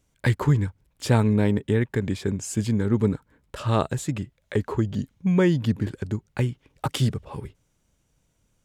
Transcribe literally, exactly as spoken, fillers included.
ꯑꯩꯈꯣꯏꯅ ꯆꯥꯡ ꯅꯥꯏꯅ ꯑꯦꯌꯔ ꯀꯟꯗꯤꯁꯟ ꯁꯤꯖꯤꯟꯅꯔꯨꯕꯅ ꯊꯥ ꯑꯁꯤꯒꯤ ꯑꯩꯈꯣꯏꯒꯤ ꯃꯩꯒꯤ ꯕꯤꯜ ꯑꯗꯨ ꯑꯩ ꯑꯀꯤꯕ ꯐꯥꯎꯏ꯫